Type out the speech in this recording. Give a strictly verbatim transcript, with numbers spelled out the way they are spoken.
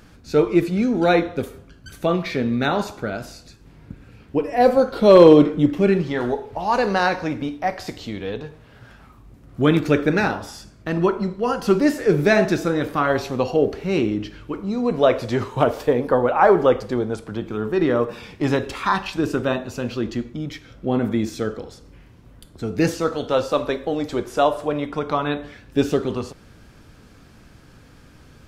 So if you write the function mouse pressed, whatever code you put in here will automatically be executed when you click the mouse. And what you want, so this event is something that fires for the whole page. What you would like to do, I think, or what I would like to do in this particular video, is attach this event essentially to each one of these circles. So this circle does something only to itself when you click on it. This circle does